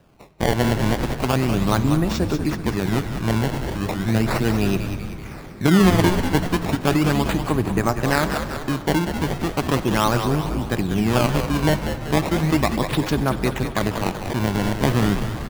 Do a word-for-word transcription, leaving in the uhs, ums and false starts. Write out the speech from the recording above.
Očkovanými mladými se totiž podle nich nemoc nejsilněji. Domnívají počtu případů nemoci COVID devatenáct v úterý často oproti nálezům z úterý minulého týdne klesl zhruba od třicet na pět set padesát tři nových nakažených.